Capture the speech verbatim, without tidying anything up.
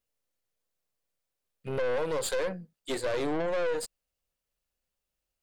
No, no sé. Quizá hay una vez.